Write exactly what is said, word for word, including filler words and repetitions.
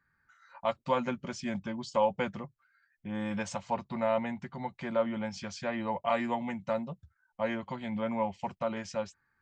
actual del presidente Gustavo Petro. Eh, desafortunadamente como que la violencia se ha ido, ha ido aumentando, ha ido cogiendo de nuevo fortaleza.